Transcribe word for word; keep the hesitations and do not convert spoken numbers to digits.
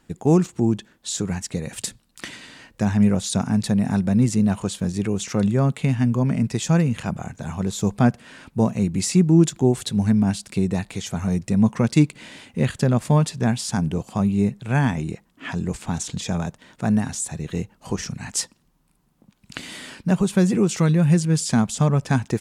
گلف بود صورت گرفت. در همین راستا آنتونی البنیزی نخست وزیر استرالیا که هنگام انتشار این خبر در حال صحبت با ای بی سی بود گفت مهم است که در کشورهای دموکراتیک اختلافات در صندوق‌های رأی حل و فصل شود و نه از طریق خشونت. نخست وزیر استرالیا حزب سبزها را تحت